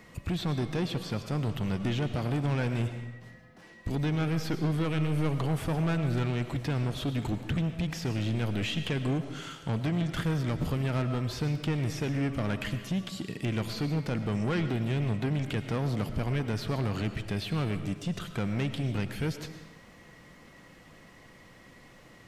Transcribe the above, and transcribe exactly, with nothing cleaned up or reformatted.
plus en détail sur certains dont on a déjà parlé dans l'année. Pour démarrer ce Over and Over grand format, nous allons écouter un morceau du groupe Twin Peaks originaire de Chicago. En deux mille treize, leur premier album Sunken est salué par la critique et leur second album Wild Onion en deux mille quatorze leur permet d'asseoir leur réputation avec des titres comme Making Breakfast